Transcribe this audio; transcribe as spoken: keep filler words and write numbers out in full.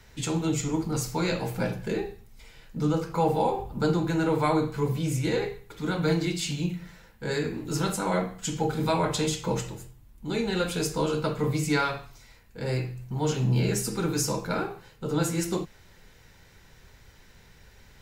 ciągnąć ruch na swoje oferty, dodatkowo będą generowały prowizję, która będzie Ci y, zwracała czy pokrywała część kosztów. No i najlepsze jest to, że ta prowizja y, może nie jest super wysoka, natomiast jest to